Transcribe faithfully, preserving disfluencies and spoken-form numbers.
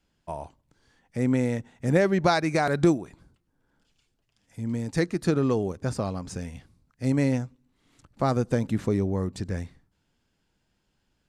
Amen. And everybody got to do it. Amen. Take it to the Lord. That's all I'm saying. Amen. Father, thank you for your word today.